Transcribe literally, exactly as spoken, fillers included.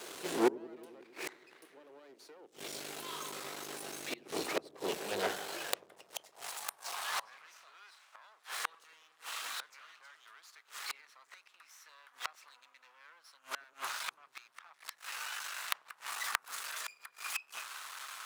Beautiful cross court winner. Yes, I think he's uh, bustling him into errors and um, might be puffed.